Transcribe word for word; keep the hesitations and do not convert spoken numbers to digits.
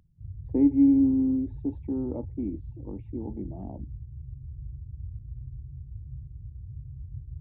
Save you, sister, a piece, or she will be mad.